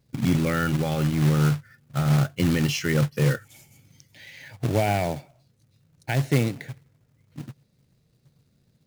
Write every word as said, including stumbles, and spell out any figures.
you learned while you were uh, in ministry up there? Wow. I think